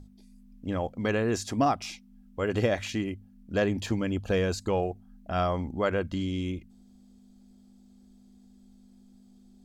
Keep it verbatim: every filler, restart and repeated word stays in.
you know, whether it is too much, whether they're actually letting too many players go, um, whether the